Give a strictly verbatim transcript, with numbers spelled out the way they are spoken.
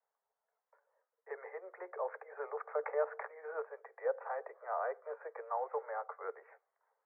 Im Hinblick auf diese Luftverkehrskrise sind die derzeitigen Ereignisse genauso merkwürdig.